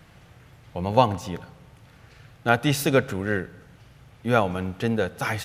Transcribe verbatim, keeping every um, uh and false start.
我们忘记了。那第四个主日，愿我们真的再